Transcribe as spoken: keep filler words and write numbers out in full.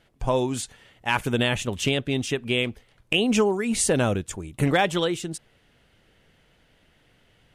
pose after the national championship game. Angel Reese sent out a tweet. Congratulations.